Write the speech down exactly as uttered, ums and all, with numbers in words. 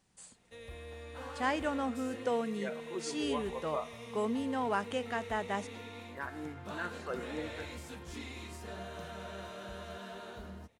茶色の封筒にシールとゴミの分け方出し。